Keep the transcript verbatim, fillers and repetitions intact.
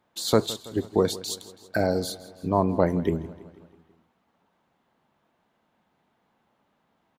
such requests as non-binding.